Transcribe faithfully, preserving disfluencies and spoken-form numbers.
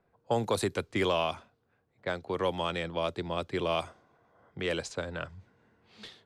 onko sitä tilaa, ikään kuin romaanien vaatimaa tilaa mielessä enää?